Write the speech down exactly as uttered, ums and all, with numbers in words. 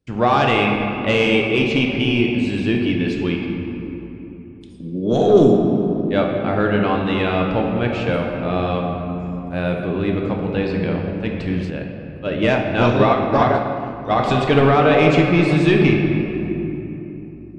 riding a H E P Suzuki this week. Whoa! Yep, I heard it on the uh, Pulp Mix show. Um, I believe a couple days ago. I think Tuesday. But yeah, no, Rock, Rock, Roxon's gonna ride a H E P Suzuki.